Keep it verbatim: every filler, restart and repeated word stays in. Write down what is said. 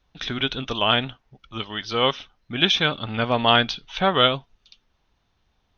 included in the line the reserve, militia and never mind, farewell.